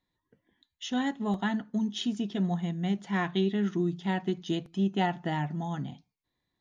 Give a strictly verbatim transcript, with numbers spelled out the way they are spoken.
شاید واقعاً اون چیزی که مهمه تغییر رویکرد جدی در درمانه.